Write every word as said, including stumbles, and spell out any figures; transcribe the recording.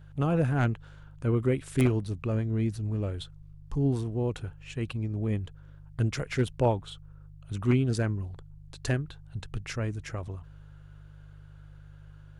On either hand there were great fields of blowing reeds and willows, pools of water shaking in the wind, and treacherous bogs, as green as emerald, to tempt and to betray the traveller.